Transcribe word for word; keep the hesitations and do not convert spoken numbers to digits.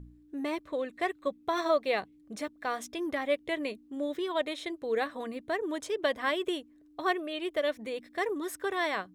मैं फूलकर कुप्पा हो गया जब कास्टिंग डायरेक्टर ने मूवी ऑडिशन पूरा होने पर मुझे बधाई दी और मेरी तरफ देखकर मुस्कुराया।